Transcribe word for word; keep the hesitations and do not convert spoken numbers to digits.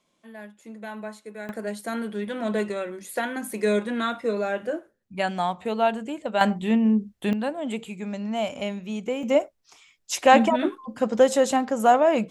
Çünkü ben başka bir arkadaştan da duydum, o da görmüş. Sen nasıl gördün? Ne yapıyorlardı? Ya ne yapıyorlardı değil de ben dün dünden önceki gün mü ne M V'deydi. Hı Çıkarken de hı. bu kapıda çalışan kızlar var ya